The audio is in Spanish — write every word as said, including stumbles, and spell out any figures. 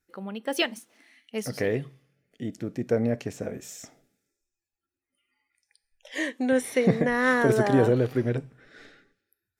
comunicaciones. Eso ok. Sí. ¿Y tú, Titania, qué sabes? No sé nada. ¿Por eso quería hacerlo primero?